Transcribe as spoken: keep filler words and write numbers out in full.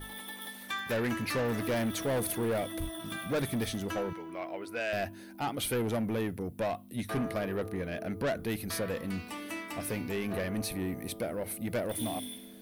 They're in control of the game, twelve three up. Weather conditions were horrible. Like, I was there, atmosphere was unbelievable, but you couldn't play any rugby in it. And Brett Deacon said it in, I think, the in-game interview. It's better off. You're better off not.